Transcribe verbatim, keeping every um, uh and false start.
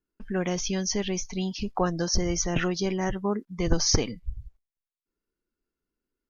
La floración se restringe cuando se desarrolla el árbol de dosel.